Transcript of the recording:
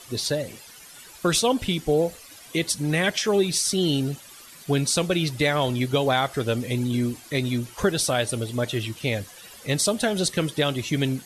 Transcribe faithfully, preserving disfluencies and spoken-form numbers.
to say. For some people, it's naturally seen when somebody's down, you go after them and you and you criticize them as much as you can. And sometimes this comes down to human